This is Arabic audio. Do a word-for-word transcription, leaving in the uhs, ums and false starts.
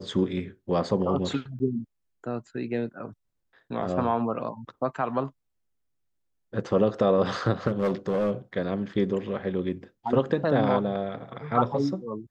دسوقي وعصام طه دسوقي عمر. جامد. طه دسوقي جامد أوي. وعصام اه، عمر، اه اتفرجت على البلد. اتفرجت على بلطو، آه، كان عامل فيه دور حلو جدا. على اتفرجت فكرة انت على الموضوع، حالة الموضوع حقيقي خاصة. والله.